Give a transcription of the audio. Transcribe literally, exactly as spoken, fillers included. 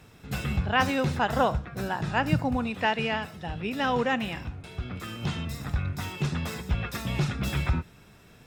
Ràdio Ferró, la ràdio comunitària de Vila Urània.